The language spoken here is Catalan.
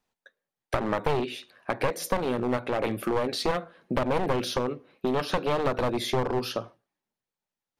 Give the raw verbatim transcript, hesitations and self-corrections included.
Tanmateix, aquests tenien una clara influència de Mendelssohn i no seguien la tradició russa.